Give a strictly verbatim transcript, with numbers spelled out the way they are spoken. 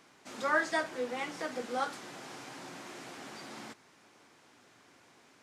Doors that prevents that the blood